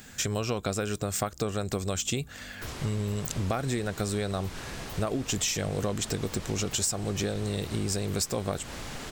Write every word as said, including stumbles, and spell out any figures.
się może okazać, że ten faktor rentowności mm, bardziej nakazuje nam nauczyć się robić tego typu rzeczy samodzielnie i zainwestować